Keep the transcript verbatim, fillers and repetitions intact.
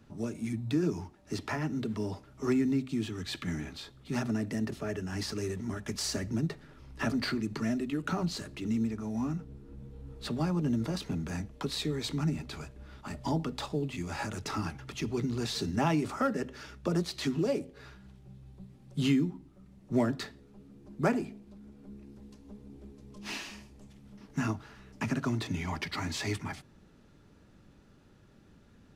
What you do is patentable or a unique user experience. You haven't identified an isolated market segment, haven't truly branded your concept. You need me to go on? So why would an investment bank put serious money into it? I all but told you ahead of time, but you wouldn't listen. Now you've heard it, but it's too late. You weren't ready. Now, I gotta go into New York to try and save my